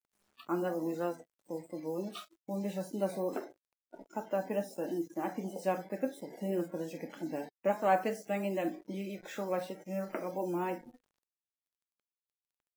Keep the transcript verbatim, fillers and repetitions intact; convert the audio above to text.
анда бүгін жазып болды бойы. он бес жасында сол қатты операция, аппендицит жарылып кетіп, сол тренировкада жүріп кеткенде. Бірақ операциядан кейін екі үш жылға шейін тренировкаға болмайды.